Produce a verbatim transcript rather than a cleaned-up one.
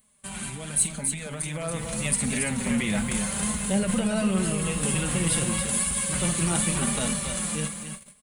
Igual así con vida lo has llevado, tienes que entregarme con vida. Ya la prueba da lo que les voy a decir. No tengo que nada que cantar.